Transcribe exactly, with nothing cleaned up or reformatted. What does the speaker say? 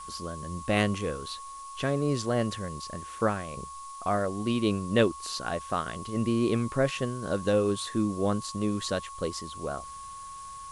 violin and banjos, Chinese lanterns and frying are leading notes, I find, in the impression of those who once knew such places well.